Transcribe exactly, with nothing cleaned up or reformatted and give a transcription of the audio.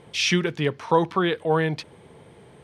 shoot at the appropriate orientation